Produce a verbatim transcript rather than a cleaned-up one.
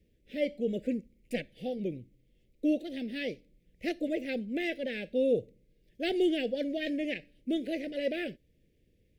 ให้กูมาขึ้นจัดห้องมึงกูก็ทำให้ถ้ากูไม่ทำแม่ก็ด่ากูแล้วมึงอ่ะวันวันหนึ่งอ่ะมึงเคยทำอะไรบ้าง